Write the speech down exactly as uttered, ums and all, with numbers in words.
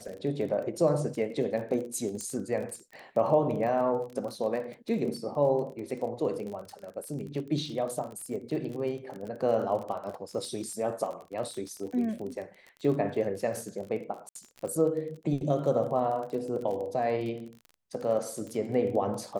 就觉得诶这段时间就好像被监视这样子，然后你要怎么说呢？就有时候有些工作已经完成了，可是你就必须要上线，就因为可能那个老板啊同事随时要找你，你要随时回复，这样、嗯、就感觉很像时间被绑死。可是第二个的话就是哦，我在这个时间内完成